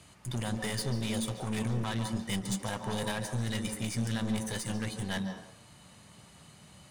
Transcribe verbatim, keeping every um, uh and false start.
Durante esos días ocurrieron varios intentos para apoderarse del edificio de la administración regional.